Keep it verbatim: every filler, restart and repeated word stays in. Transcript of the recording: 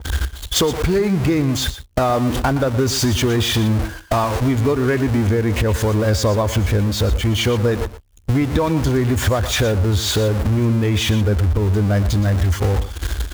So playing games um, under this situation, uh, we've got to really be very careful as South Africans uh, to ensure that we don't really fracture this uh, new nation that we built in nineteen ninety-four.